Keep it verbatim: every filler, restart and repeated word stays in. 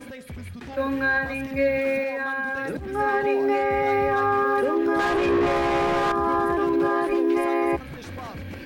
Tungaringe, tungaringe, tungaringe.